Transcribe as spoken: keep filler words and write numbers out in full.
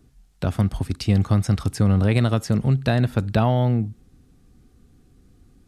Davon profitieren Konzentration und Regeneration und deine Verdauung